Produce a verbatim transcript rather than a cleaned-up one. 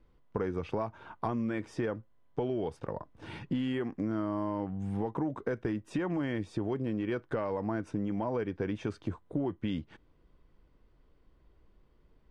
произошла аннексия полуострова. И э, вокруг этой темы сегодня нередко ломается немало риторических копий.